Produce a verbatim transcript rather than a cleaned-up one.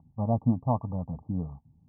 but I can't talk about that here.